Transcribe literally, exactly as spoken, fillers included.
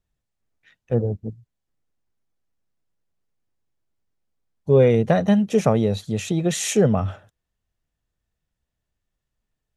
对对对。对，但但至少也是也是一个市嘛。